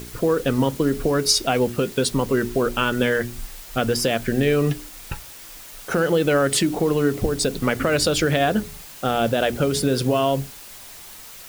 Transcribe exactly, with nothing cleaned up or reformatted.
report and monthly reports. I will put this monthly report on there uh, this afternoon. Currently, there are two quarterly reports that my predecessor had uh, that I posted as well.